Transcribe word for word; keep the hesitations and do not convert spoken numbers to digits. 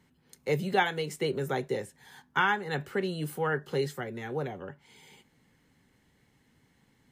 If you got to make statements like this, I'm in a pretty euphoric place right now, whatever.